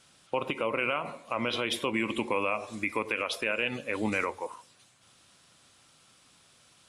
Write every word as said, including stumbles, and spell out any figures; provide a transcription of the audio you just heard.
Hortik aurrera, amesgaizto bihurtuko da bikote gaztearen eguneroko.